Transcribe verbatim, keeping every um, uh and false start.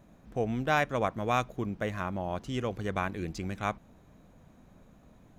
ผมได้ประวัติมาว่าคุณไปหาหมอที่โรงพยาบาลอื่นจริงไหมครับ